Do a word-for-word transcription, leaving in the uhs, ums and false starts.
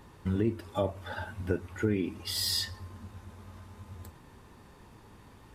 Lit up the trees.